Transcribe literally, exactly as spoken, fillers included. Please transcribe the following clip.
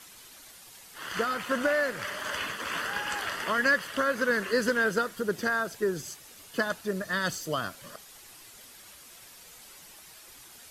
God forbid our next president isn't as up to the task as Captain Ass Slap.